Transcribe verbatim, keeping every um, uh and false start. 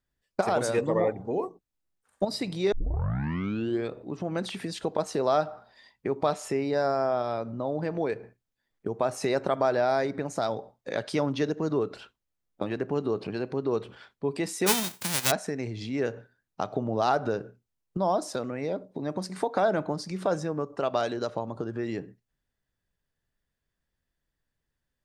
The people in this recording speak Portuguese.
Você Cara, conseguia trabalhar de no, boa? conseguia. Os momentos difíceis que eu passei lá, eu passei a não remoer. Eu passei a trabalhar e pensar, "Ó, aqui é um dia depois do outro. É um dia depois do outro, um dia depois do outro. Porque se eu pegasse energia acumulada, nossa, eu não ia, não ia conseguir focar, eu não ia conseguir fazer o meu trabalho da forma que eu deveria.